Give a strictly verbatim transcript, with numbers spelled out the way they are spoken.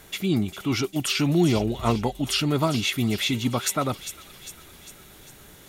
świń, którzy utrzymują albo utrzymywali świnie w siedzibach stada.